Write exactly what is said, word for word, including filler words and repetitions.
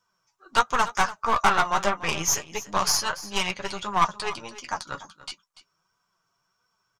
Dopo l'attacco alla Mother Base, Big Boss viene creduto morto e dimenticato da tutti.